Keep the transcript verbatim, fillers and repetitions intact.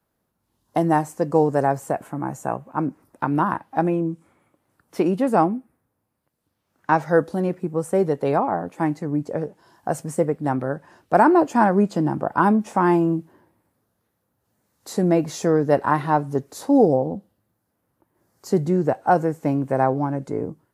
And that's the goal that I've set for myself. I'm, I'm not. I mean, to each his own. I've heard plenty of people say that they are trying to reach a, a specific number, but I'm not trying to reach a number. I'm trying to make sure that I have the tool to do the other thing that I want to do